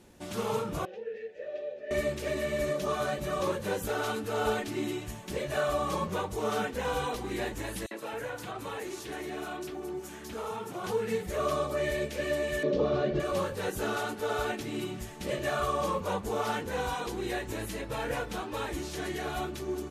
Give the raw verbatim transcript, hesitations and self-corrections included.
Kama ikiwa nyota za angani, ninaomba Bwana uyajaze baraka maisha yangu. Kama ulivyowekewa nyota za angani, ninaomba Bwana uyajaze baraka maisha yangu.